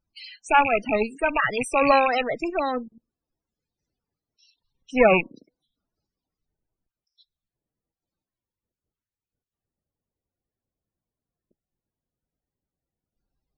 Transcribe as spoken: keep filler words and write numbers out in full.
Xong rồi thấy các bạn ấy solo em lại thích hơn. Kiểu